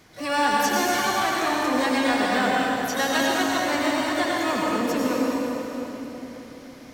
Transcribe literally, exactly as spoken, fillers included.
폐와 친환 산업 활동 동향에 따르면 지난달 삼 월